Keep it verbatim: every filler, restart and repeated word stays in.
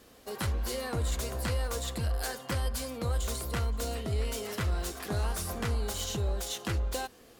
Девочка, девочка, от одиночества болеет. Твои красные щечки.